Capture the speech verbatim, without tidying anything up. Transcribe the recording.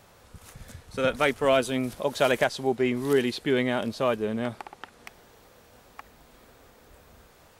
So that vaporising oxalic acid will be really spewing out inside there now.